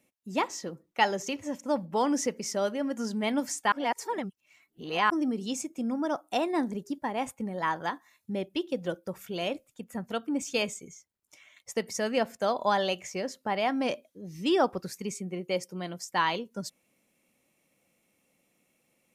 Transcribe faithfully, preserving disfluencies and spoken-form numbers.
Γεια σου! Καλώς ήρθες σε αυτό το bonus επεισόδιο με τους Men of Star Phonemy. Λεά έχουν δημιουργήσει τη νούμερο ένα ανδρική παρέα στην Ελλάδα με επίκεντρο το φλερτ και τις ανθρώπινες σχέσεις. Στο επεισόδιο αυτό, ο Αλέξιος, παρέα με δύο από τους τρεις συντηρητές του Men of Style, τον